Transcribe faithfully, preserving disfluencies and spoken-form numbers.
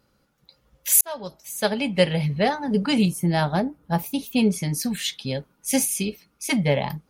Tessaweḍ tesseɣli-d rrehba deg wid yettnaɣen ɣef tikti-nsen s ubeckiḍ, s ssif, s ddreɛ.